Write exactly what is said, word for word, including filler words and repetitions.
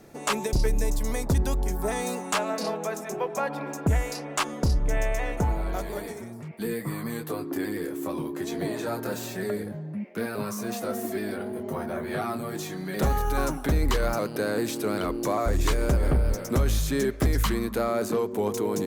Independentemente do que vem, ela não vai se poupar de ninguém. Liguei, me tontei, falou que de mim já tá cheia. Plena sexta-feira, depois da meia-noite e meia. Tanto tempo em guerra, até estranha a paz, yeah. Noite tipo infinitas oportunidades.